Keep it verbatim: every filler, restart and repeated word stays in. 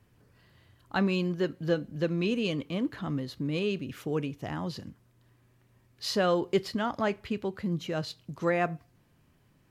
I mean, the, the, the median income is maybe forty thousand dollars. So it's not like people can just grab